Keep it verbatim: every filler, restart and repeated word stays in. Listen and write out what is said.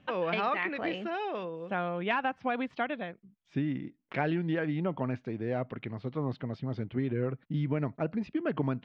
Oh, how exactly. can it be so? So, yeah, that's why we started it. Sí, Cali un día vino con esta idea porque nosotros nos conocimos en Twitter y bueno, al principio me comentó